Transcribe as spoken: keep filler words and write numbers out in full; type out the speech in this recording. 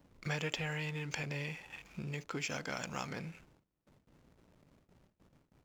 Mediterranean penne, nikujaga, and ramen.